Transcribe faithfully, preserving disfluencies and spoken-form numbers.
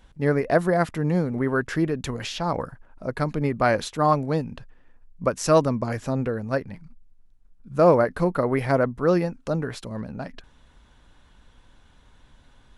Nearly every afternoon we were treated to a shower, accompanied by a strong wind, but seldom by thunder and lightning. Though at Coca we had a brilliant thunderstorm at night.